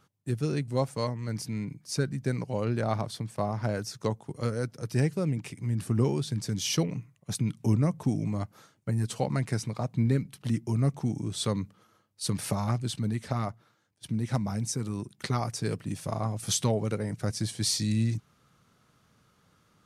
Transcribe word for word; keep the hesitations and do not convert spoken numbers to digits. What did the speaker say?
Jeg ved ikke hvorfor, men sådan, selv i den rolle, jeg har haft som far, har jeg altid godt kunne... Og, og det har ikke været min, min forlovedes intention at sådan underkue mig, men jeg tror, man kan sådan ret nemt blive underkuet som, som far, hvis man ikke har, hvis man ikke har mindsetet klar til at blive far, og forstår, hvad det rent faktisk vil sige.